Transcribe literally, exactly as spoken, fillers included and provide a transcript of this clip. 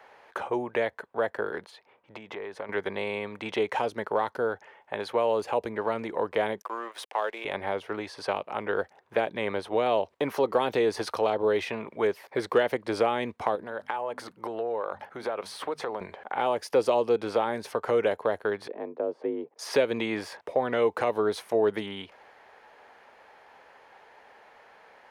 Codec Records. He D Js under the name D J Cosmic Rocker, and as well as helping to run the Organic Grooves party, and has releases out under that name as well. In Flagrante is his collaboration with his graphic design partner Alex Glore, who's out of Switzerland. Alex does all the designs for Codec Records and does the seventies porno covers for the